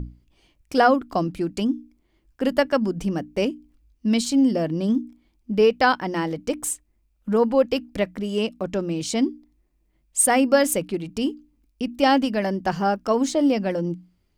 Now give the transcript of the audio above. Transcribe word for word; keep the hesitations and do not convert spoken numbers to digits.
cloud computing, ಕೃತಕ ಬುದ್ಧಿಮತ್ತೆ, machine learning, data analytics, robotic ಪ್ರಕ್ರಿಯೆ ಆಟೋಮೇಷನ್, ಸೈಬರ್ ಸೆಕ್ಯುರಿಟಿ ಇತ್ಯಾದಿಗಳಂತಹ ಕೌಶಲ್ಯಗಳೊಂದಿಗೆ